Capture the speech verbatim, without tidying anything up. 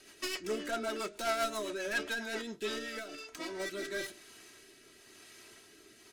Nunca me ha gustado de tener intriga con otro que